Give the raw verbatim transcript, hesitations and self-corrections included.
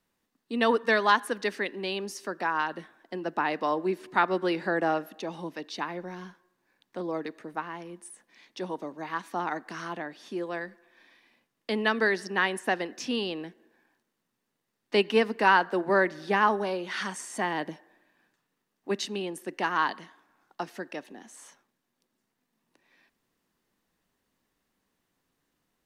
You know, there are lots of different names for God in the Bible. We've probably heard of Jehovah Jireh, the Lord who provides, Jehovah Rapha, our God, our healer. In Numbers nine seventeen, they give God the word Yahweh Hased, which means the God of forgiveness.